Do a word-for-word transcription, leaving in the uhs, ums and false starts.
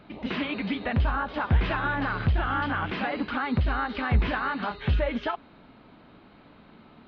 Die Schläge wie dein Vater, danach Zahnarzt, weil du keinen Zahn, keinen Plan hast. Stell dich auf.